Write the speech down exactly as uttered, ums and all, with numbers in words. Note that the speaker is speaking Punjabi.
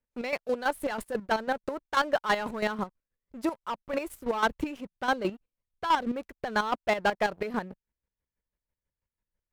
ਮੈਂ ਉਨ੍ਹਾਂ ਸਿਆਸਤਦਾਨਾਂ ਤੋਂ ਤੰਗ ਆਇਆ ਹੋਇਆ ਹਾਂ ਜੋ ਆਪਣੇ ਸੁਆਰਥੀ ਹਿੱਤਾਂ ਲਈ ਧਾਰਮਿਕ ਤਣਾਅ ਪੈਦਾ ਕਰਦੇ ਹਨ।